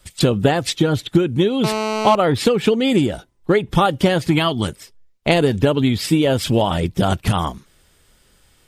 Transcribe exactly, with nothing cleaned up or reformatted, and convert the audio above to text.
of That's Just Good News on our social media, great podcasting outlets, and at W C S Y dot com.